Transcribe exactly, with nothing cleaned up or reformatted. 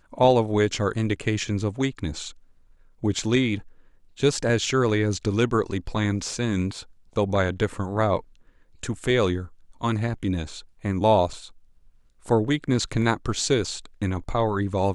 all of which are indications of weakness, which lead, just as surely as deliberately planned sins, though by a different route, to failure, unhappiness, and loss. For weakness cannot persist in a power-evolved